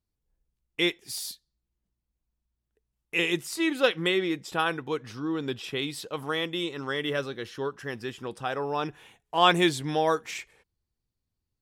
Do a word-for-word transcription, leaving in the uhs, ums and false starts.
it's it seems like maybe it's time to put Drew in the chase of Randy, and Randy has like a short transitional title run on his march